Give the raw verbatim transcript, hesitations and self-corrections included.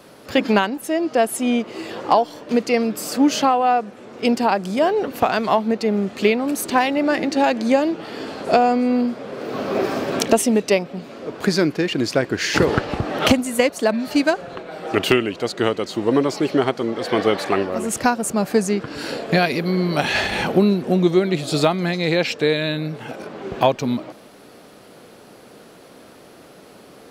prägnant sind, dass sie auch mit dem Zuschauer interagieren, vor allem auch mit dem Plenumsteilnehmer interagieren, ähm, dass sie mitdenken. A presentation is like a show. Kennen Sie selbst Lampenfieber? Natürlich, das gehört dazu. Wenn man das nicht mehr hat, dann ist man selbst langweilig. Was ist Charisma für Sie? Ja, eben un ungewöhnliche Zusammenhänge herstellen, Autom